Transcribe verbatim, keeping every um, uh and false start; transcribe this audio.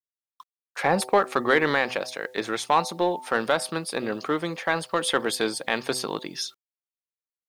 Transport for Greater Manchester is responsible for investments in improving transport services and facilities.